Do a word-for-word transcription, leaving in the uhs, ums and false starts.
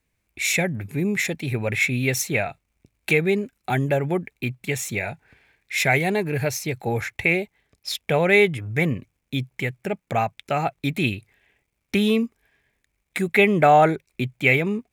षड्विंशतिः वर्षीयस्य Kevin Underwood इत्यस्य शयनगृहस्य कोष्ठे storage bin इत्यत्र प्राप्ता इति टीम् क्युकेण्डाल् इत्ययम्